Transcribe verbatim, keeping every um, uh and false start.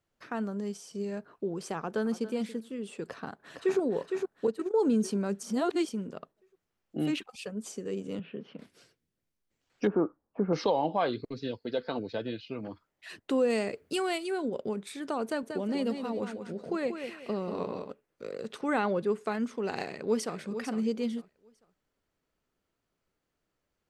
看的那些武侠的那些电视剧去看，就是我就是我就莫名其妙前要类型的，非常神奇的一件事情。就是就是说完话以后，现在回家看武侠电视吗？对，因为因为我我知道，在国内的话，我是不会呃呃，突然我就翻出来我小时候看那些电视。